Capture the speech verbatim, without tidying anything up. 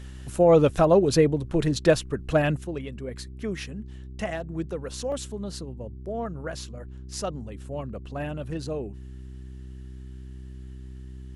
Before the fellow was able to put his desperate plan fully into execution, Tad, with the resourcefulness of a born wrestler, suddenly formed a plan of his own.